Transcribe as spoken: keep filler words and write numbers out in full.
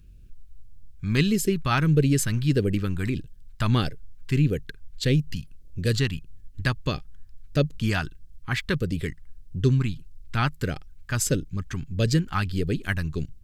மெல்லிசை பாரம்பரிய சங்கீத வடிவங்களில் தமார், திரிவட், சைதீ, கஜரி, டப்பா, தப் கியால், அஷ்டபதிகள், டும்ரீ, தாத்ரா, கஸல் மற்றும் பஜன் ஆகியவை அடங்கும்.